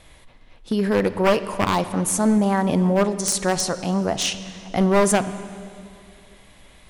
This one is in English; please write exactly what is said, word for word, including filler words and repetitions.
He heard a great cry from some man in mortal distress or anguish, and rose up